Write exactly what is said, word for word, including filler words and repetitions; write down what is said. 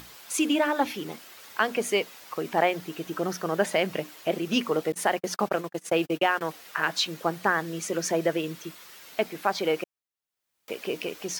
Si dirà alla fine, anche se, coi parenti che ti conoscono da sempre, è ridicolo pensare che scoprano che sei vegano a cinquanta anni se lo sei da venti. È più facile che, che, che, che